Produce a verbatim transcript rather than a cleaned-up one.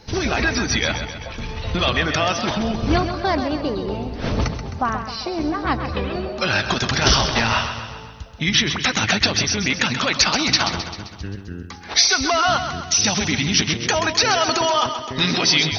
未来的自己，老年的他似乎尤克里里、法式蜡烛，呃，过得不太好呀。于是他打开照片孙里，赶快查一查。什么？消费比平均水平高了这么多？嗯，不行，